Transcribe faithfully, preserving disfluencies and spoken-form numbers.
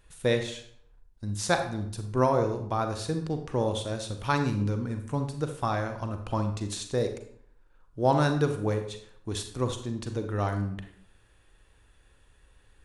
fish, and set them to broil by the simple process of hanging them in front of the fire on a pointed stick, one end of which was thrust into the ground.